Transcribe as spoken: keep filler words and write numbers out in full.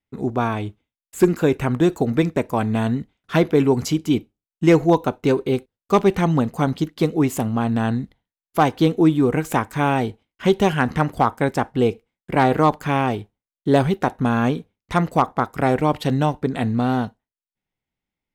อุบายซึ่งเคยทำด้วยคงเบ้งแต่ก่อนนั้นให้ไปลวงชี้จิตเลียวหัวกับเตียวเอ็กก็ไปทำเหมือนความคิดเกียงอุยสั่งมานั้นฝ่ายเกียงอุยอยู่รักษาค่ายให้ทหารทำขวากกระจับเหล็กรายรอบค่ายแล้วให้ตัดไม้ทำขวากปักรายรอบชั้นนอกเป็นอันมาก